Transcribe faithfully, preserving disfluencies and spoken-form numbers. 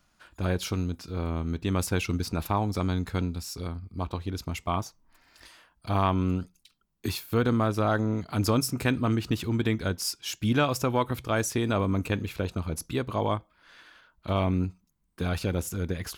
Da jetzt schon mit, äh, mit dir, Marcel, schon ein bisschen Erfahrung sammeln können. Das äh, macht auch jedes Mal Spaß. Ähm, ich würde mal sagen, ansonsten kennt man mich nicht unbedingt als Spieler aus der Warcraft drei Szene, aber man kennt mich vielleicht noch als Bierbrauer. Ähm, da ich ja das, äh, der Ex-